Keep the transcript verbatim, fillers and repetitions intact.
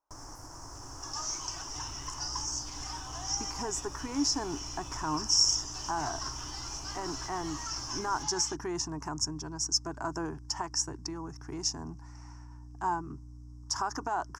Because the creation accounts, uh, and and not just the creation accounts in Genesis, but other texts that deal with creation, um, talk about